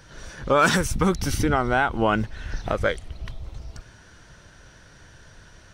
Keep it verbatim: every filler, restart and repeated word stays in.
Well, I spoke too soon on that one. I was like,